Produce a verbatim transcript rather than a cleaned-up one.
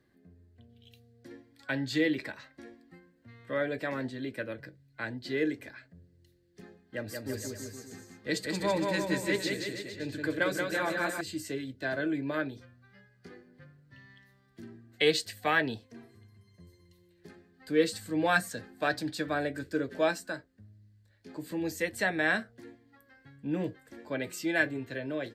Angelica. Probabil o cheamă Angelica, doar că... Angelica. I-am spus. Ești cumva un test de zece, pentru că vreau să te iau acasă și să-i te arăt lui mami. Ești funny. Tu ești frumoasă. Facem ceva în legătură cu asta? Cu frumusețea mea? Nu. Conexiunea dintre noi.